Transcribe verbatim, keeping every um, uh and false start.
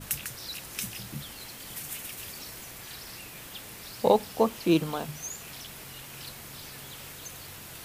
окко фильмы